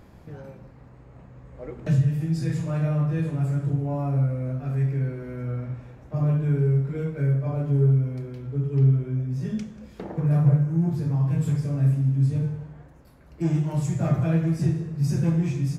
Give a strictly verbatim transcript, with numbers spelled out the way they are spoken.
Euh... Allô ? J'ai fait une sélection magalantaise, on a fait un tournoi euh, avec euh, pas mal de clubs, euh, pas mal d'autres îles, comme la Guadeloupe, c'est Marocain, je sais que ça on a fini deuxième. Et ensuite, après la dix-septième nuit, je